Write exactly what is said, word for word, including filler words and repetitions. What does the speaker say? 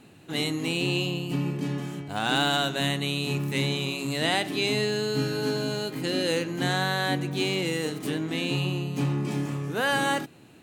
In need of anything that you could not give to me, but